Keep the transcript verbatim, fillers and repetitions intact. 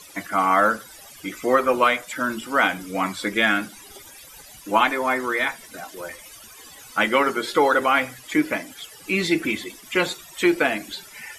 a car before the light turns red once again. Why do I react that way? I go to the store to buy two things. Easy peasy, just two things.